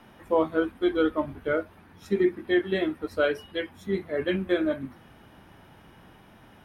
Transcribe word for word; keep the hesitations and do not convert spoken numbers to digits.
for help with her computer, she repeatedly emphasized that she hadn't done anything.